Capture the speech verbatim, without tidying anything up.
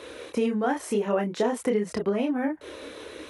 You must see how unjust it is to blame her.